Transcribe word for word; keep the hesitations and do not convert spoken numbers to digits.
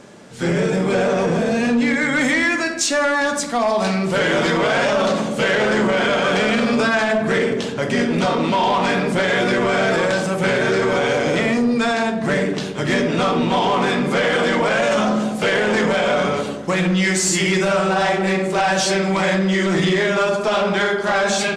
Fairly well, when you hear the chariots calling, fairly well, fairly well, in that great getting up morning, fairly well, yes, fairly well, in that great getting up morning, fairly well, fairly well, when you see the lightning flashing, when you hear the thunder crashing.